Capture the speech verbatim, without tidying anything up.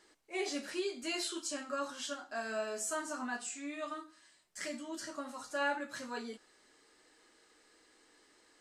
Et j'ai pris des soutiens-gorge euh, sans armature, très doux, très confortable, prévoyez.